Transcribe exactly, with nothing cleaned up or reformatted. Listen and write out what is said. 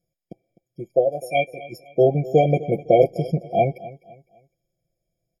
Die Vorderseite ist bogenförmig mit deutlichen An